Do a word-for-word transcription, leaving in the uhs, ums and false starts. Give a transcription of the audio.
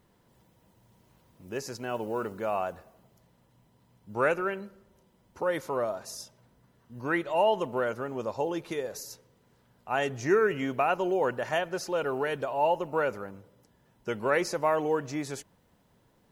This is now the word of God. Brethren, pray for us. Greet all the brethren with a holy kiss. I adjure you by the Lord to have this letter read to all the brethren. The grace of our Lord Jesus Christ